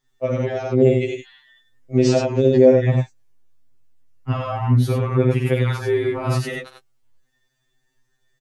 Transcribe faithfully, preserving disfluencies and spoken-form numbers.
bagaimana mi, mi salud del día a día. Ah, solo practicar de básquet.